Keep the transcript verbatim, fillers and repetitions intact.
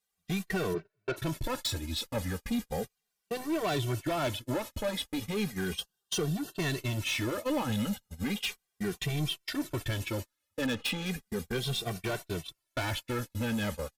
decode the complexities of your people, and realize what drives workplace behaviors so you can ensure alignment, reach your team's true potential, and achieve your business objectives faster than ever.